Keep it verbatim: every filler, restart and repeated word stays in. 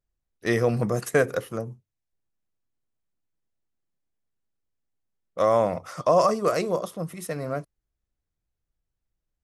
ايه هم بقى تلات افلام؟ اه اه، ايوه ايوه، اصلا في سينمات.